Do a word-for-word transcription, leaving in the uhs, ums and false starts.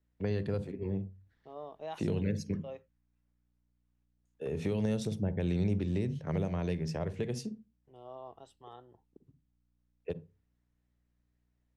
مية كده في اغنيه. اه، ايه في احسن اغنيه اغنية اسمها طيب؟ في اغنيه اصلا اسمها كلميني بالليل، عاملها مع ليجاسي. عارف ليجاسي؟ اه، اسمع عنه.